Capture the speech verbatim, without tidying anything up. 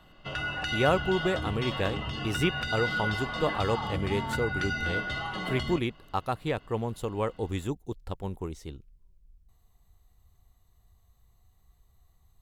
ইয়াৰ পূৰ্বে আমেৰিকাই ইজিপ্ত আৰু সংযুক্ত আৰৱ এমিৰেটছৰ বিৰুদ্ধে ত্ৰিপোলীত আকাশী আক্ৰমণ চলোৱাৰ অভিযোগ উত্থাপন কৰিছিল।